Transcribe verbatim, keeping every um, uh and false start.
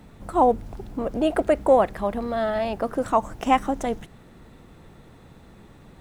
เขานี่ก็ไปโกรธเขาทำไมก็คือเขาแค่เข้าใจ